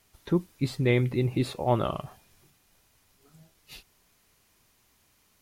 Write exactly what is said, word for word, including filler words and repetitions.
Tuck is named in his honor.